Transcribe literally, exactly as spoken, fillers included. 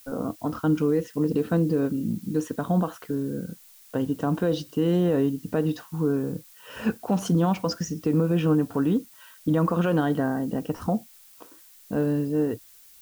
euh, en train de jouer sur le téléphone de, de ses parents parce que bah, il était un peu agité, euh, il n'était pas du tout euh, conciliant. Je pense que c'était une mauvaise journée pour lui. Il est encore jeune, hein, il a, il a quatre ans. Euh,